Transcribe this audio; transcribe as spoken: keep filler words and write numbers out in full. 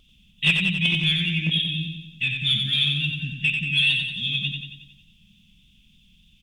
It would be very useful if our browsers could synchronize all of it.